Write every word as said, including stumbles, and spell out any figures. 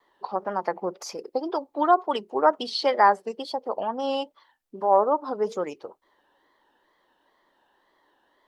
ঘটনাটা ঘটছে, এটা কিন্তু পুরাপুরি পুরা বিশ্বের রাজনীতির সাথে অনেক বড়ভাবে জড়িত।